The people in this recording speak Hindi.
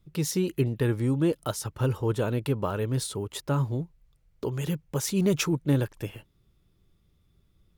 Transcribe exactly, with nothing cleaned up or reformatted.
किसी इंटरव्यू में असफल हो जाने के बारे में सोचता हूँ तो मेरे पसीने छूटने लगते हैं।